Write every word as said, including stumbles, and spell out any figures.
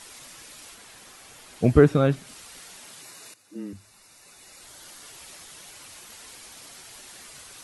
Um personagem... Hum.